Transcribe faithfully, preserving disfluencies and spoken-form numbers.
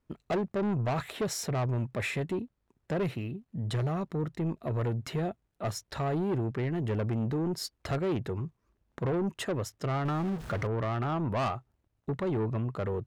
अल्पं बाह्यस्रावं पश्यति तर्हि जलापूर्तिम् अवरुद्ध्य अस्थायीरूपेण जलबिन्दून् स्थगयितुं प्रोञ्छवस्त्राणां कटोराणां वा उपयोगं करोतु।